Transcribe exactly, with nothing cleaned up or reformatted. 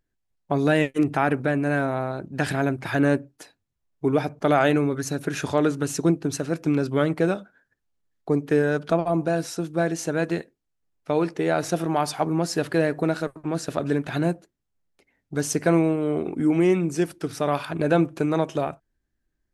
والله انت عارف بقى ان انا داخل على امتحانات، والواحد طلع عينه وما بيسافرش خالص. بس كنت مسافرت من اسبوعين كده. كنت طبعا بقى الصيف بقى لسه بادئ، فقلت ايه اسافر مع اصحاب المصيف كده، هيكون اخر مصيف قبل الامتحانات. بس كانوا يومين زفت بصراحة، ندمت ان انا طلعت.